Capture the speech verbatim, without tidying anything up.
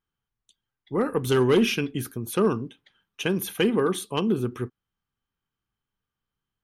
Where observation is concerned, chance favors only the prepared.